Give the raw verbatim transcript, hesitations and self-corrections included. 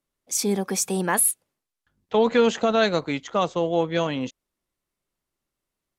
収録しています。東京歯科大学市川総合病院